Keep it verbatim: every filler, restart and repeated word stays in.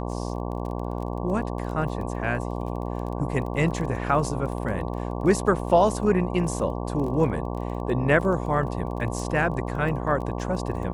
What conscience has he who can enter the house of a friend, whisper falsehood and insult to a woman that never harmed him, and stab the kind heart that trusted him?